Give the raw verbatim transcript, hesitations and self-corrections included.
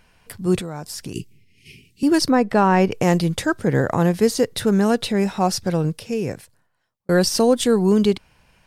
Budorovsky. He was my guide and interpreter on a visit to a military hospital in Kiev, where a soldier wounded